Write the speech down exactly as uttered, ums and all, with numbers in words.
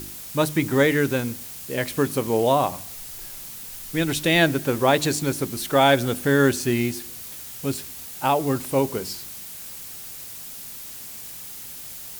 must be greater than the experts of the law. We understand that the righteousness of the scribes and the Pharisees was outward focus.